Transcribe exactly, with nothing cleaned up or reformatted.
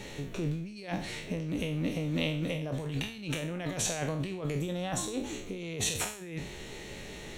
que vivía en, en, en, en, en la Policlínica, en una casa contigua que tiene A C E, eh, se fue de